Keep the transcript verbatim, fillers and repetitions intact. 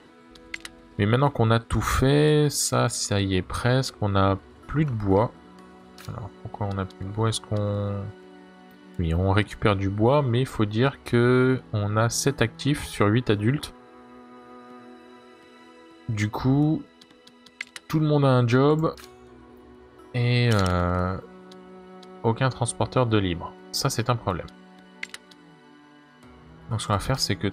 Mais maintenant qu'on a tout fait, ça, ça y est presque, on a plus de bois. Alors pourquoi on a plus de bois? Est-ce qu'on... Oui, on récupère du bois, mais il faut dire que on a sept actifs sur huit adultes. Du coup, tout le monde a un job et euh, aucun transporteur de libre. Ça, c'est un problème. Donc ce qu'on va faire, c'est que